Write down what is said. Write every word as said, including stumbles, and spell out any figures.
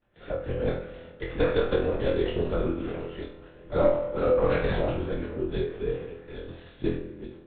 Ça permet exactement de regarder comment ça nous dit. Alors, on a des choses que vous allez poser, c'est